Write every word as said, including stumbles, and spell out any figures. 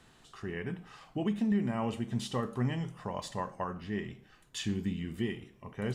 created. What we can do now is we can start bringing across our R G to the U V, okay?